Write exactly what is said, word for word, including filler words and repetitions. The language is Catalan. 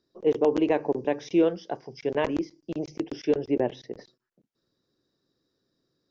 es va obligar a comprar accions a funcionaris i institucions diverses.